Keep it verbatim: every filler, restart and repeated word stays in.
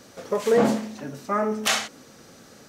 properly to the fan.